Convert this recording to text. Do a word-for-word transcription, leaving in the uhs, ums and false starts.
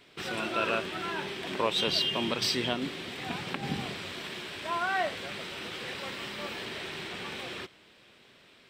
Sementara proses pembersihan